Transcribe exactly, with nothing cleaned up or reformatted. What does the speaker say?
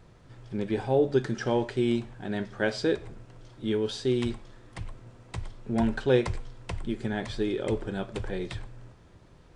And if you hold the control key and then press it, you will see one click you can actually open up the page.